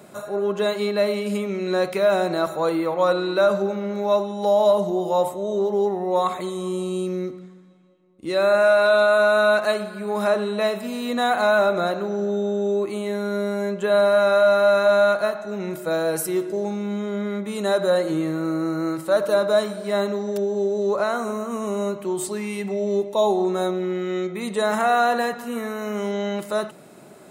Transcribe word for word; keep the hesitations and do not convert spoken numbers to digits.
يخرج إليهم لكان خيرا لهم والله غفور رحيم. يا أيها الذين آمنوا إن جاءكم فاسق بنبأ فتبينوا أن تصيبوا قوما بجهالة